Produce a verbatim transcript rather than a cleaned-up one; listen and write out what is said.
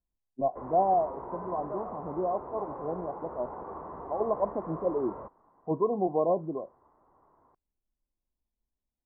لا ده الشغل عندهم عمليه اكتر وفهمني اخلاق اكتر. هقول لك ابسط مثال ايه، حضور المباريات دلوقتي.